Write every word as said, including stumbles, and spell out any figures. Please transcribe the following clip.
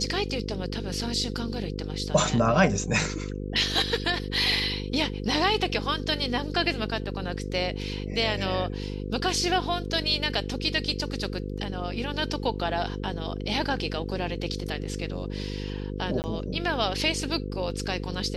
近いって言ったのは多分さんしゅうかんぐらい行ってましたあ、ね。長いですね。いや、長い時本当に何ヶ月も帰ってこなくて、で、あの、え昔は本当になんか時々ちょくちょく、あの、いろんなとこから、あの、絵はがきが送られてきてたんですけど、あー、ほうほうの、ほう。今は Facebook を使いこなして